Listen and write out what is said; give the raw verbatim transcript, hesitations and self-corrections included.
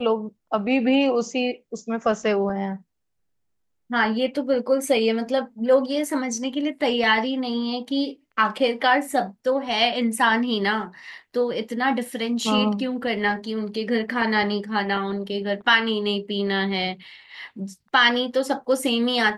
लोग अभी भी उसी उसमें फंसे हुए हैं। हाँ, ये तो बिल्कुल सही है। मतलब लोग ये समझने के लिए तैयार ही नहीं है कि आखिरकार सब तो है इंसान ही ना। तो इतना डिफरेंशिएट हाँ। क्यों करना कि उनके घर खाना नहीं खाना, उनके घर पानी नहीं पीना है। पानी तो सबको सेम ही आ,